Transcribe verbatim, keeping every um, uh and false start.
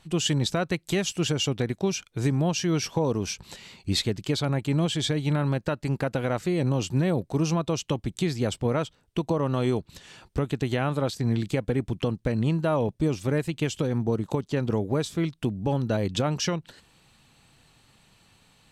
του συνιστάται και στους εσωτερικούς δημόσιους χώρους. Οι σχετικές ανακοινώσεις έγιναν μετά την καταγραφή ενός νέου κρούσματος τοπικής διασποράς του κορονοϊού. Πρόκειται για άνδρα στην ηλικία περίπου των πενήντα, ο οποίος βρέθηκε στο εμπορικό κέντρο Westfield του Bondi Junction